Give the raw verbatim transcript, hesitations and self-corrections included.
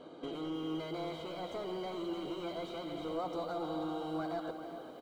إن ناشئة الليل هي أشد وطئا وأقوم